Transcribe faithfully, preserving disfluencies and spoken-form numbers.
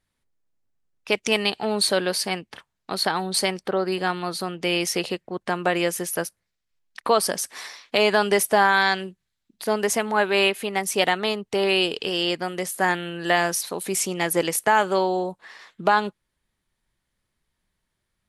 que tiene un solo centro, o sea, un centro, digamos, donde se ejecutan varias de estas cosas, eh, donde están, donde se mueve financieramente, eh, donde están las oficinas del Estado, bancos,